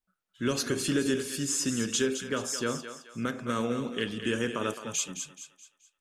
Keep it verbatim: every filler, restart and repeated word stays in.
Lorsque Philadelphie signe Jeff Garcia, McMahon est libéré par la franchise.